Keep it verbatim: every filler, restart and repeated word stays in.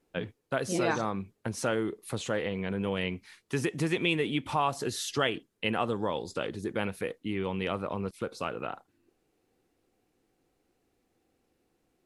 That is yeah. so dumb and so frustrating and annoying. Does it does it mean that you pass as straight in other roles though? Does it benefit you on the other on the flip side of that?